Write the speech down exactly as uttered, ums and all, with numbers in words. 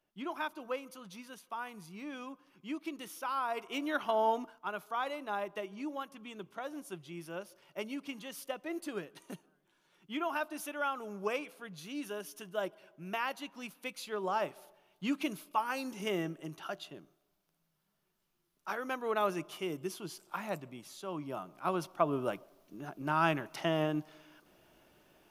You don't have to wait until Jesus finds you. You can decide in your home on a Friday night that you want to be in the presence of Jesus, and you can just step into it. You don't have to sit around and wait for Jesus to like magically fix your life. You can find him and touch him. I remember when I was a kid, this was, I had to be so young. I was probably like nine or ten.